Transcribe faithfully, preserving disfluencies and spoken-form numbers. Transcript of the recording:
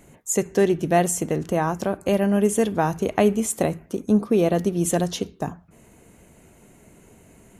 Settori diversi del teatro erano riservati ai distretti in cui era divisa la città.